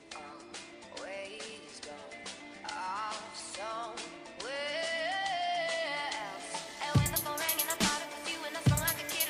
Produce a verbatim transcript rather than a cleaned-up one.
always gone off somewhere else. And when the phone rang and I thought it was you, and I smelled like a kid